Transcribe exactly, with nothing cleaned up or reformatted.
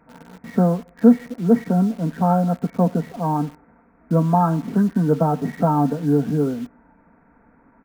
So just listen and try not to focus on your mind thinking about the sound that you're hearing.